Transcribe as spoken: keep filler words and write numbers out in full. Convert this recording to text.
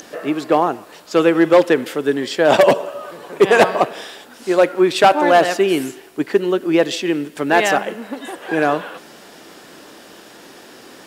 He was gone. So they rebuilt him for the new show. you know? You're like, we shot Poor the last lips. scene. We couldn't look, we had to shoot him from that yeah. side, you know?